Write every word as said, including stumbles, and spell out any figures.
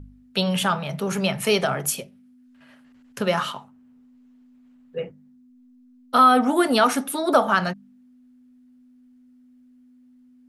冰上面都是免费的，而且特别好。对，呃，如果你要是租的话呢？